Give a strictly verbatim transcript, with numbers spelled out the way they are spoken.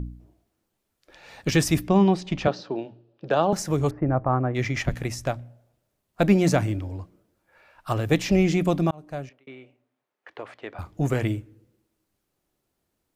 Že si v plnosti času dal svojho syna Pána Ježíša Krista, aby nezahynul, ale večný život mal každý, kto v teba uverí.